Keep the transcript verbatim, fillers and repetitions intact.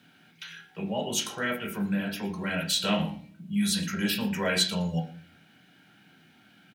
The wall was crafted from natural granite stone, using traditional dry stone wall.